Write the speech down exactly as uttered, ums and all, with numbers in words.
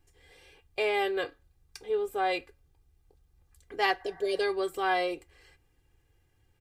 And he was like, that the brother was like,